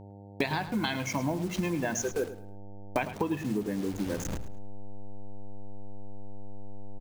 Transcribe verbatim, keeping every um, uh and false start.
به حرف من و شما گوش نمیدن ستاره، بعد خودشون رو بندازی واسه